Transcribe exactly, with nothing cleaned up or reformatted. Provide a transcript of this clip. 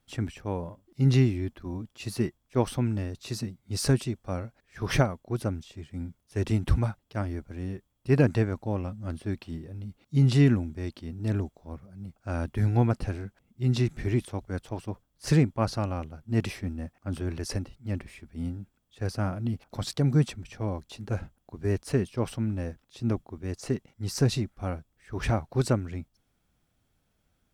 chimcho inji yudu chize joksomne chize isaji par shuksha guzam chiring zedin tuma kyang yubari dedan debe kola nganzuki ani inji lungbeki nelu kor ani dungoma tar inji pyuri chokbe chokso sirin basalala nedishune nganzule senti nyandu shubin shesa ani konsikyamgun chimcho chinda gube tse joksomne chinda gube tse isaji par shuksha guzam ring